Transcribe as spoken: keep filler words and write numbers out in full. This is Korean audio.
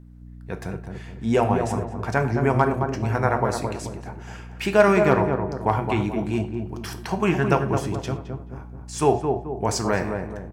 여튼 이 영화에서 가장 유명한 곡 중에 하나라고 할 수 있겠습니다. 피가로의 결혼과 함께 이 곡이 뭐 두톱을 이룬다고 볼 수 있죠. So was rain.